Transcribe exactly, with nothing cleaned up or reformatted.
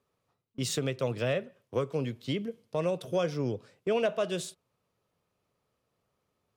Il se met en grève, reconductible, pendant trois jours. Et on n'a pas de...